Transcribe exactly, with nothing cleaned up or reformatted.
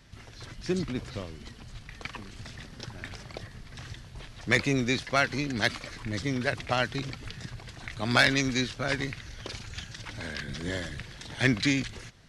Simplify. Making this party, make, making that party, combining this party, uh, yeah, anti